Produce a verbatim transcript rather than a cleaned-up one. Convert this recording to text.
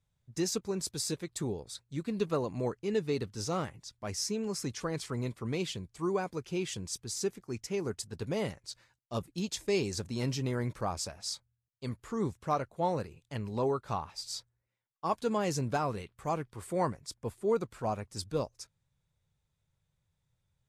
Discipline-specific tools. You can develop more innovative designs by seamlessly transferring information through applications specifically tailored to the demands of each phase of the engineering process. Improve product quality and lower costs. Optimize and validate product performance before the product is built.